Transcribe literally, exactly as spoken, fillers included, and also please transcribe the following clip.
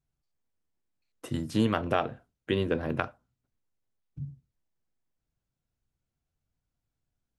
体积蛮大的，比你人还大。